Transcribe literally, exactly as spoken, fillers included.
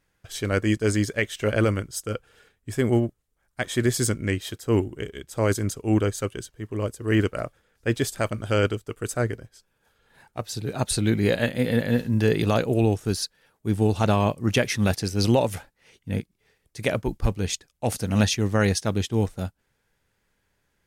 You know, these, there's these extra elements that you think, well, actually, this isn't niche at all. It, it ties into all those subjects that people like to read about. They just haven't heard of the protagonist. Absolutely, absolutely. And, and uh, like all authors, we've all had our rejection letters. There's a lot of, you know, to get a book published often, unless you're a very established author,